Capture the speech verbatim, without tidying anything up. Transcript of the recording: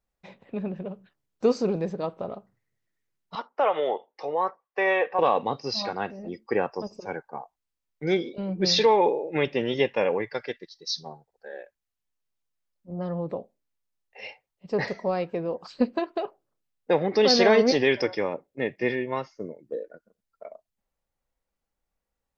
なんだろう。どうするんですか、あったら。あったらもう止まって、ただ待つしかないですね。待って。ゆっくり後ず待つ。さるか。に、うんう後ろを向いて逃げたら追いかけてきてしまうので、ん。なるほど。え、ちょっと怖いけど。でも本当にまあでもみん市街地に出るときはね、出れますので、なかなか。